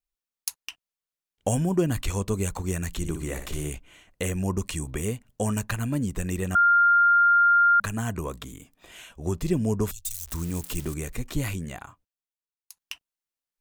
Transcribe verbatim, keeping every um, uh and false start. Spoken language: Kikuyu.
O mundu ena kihoto gya kugia na kindu giake, e mundu kiumbe ona kana manyitanire na kana andu angi. Gutire mundu tunywo kindu giake kia hinya.